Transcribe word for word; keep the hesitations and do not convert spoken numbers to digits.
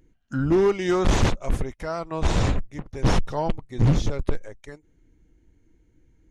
Iulius Africanus gibt es kaum gesicherte Erkenntnisse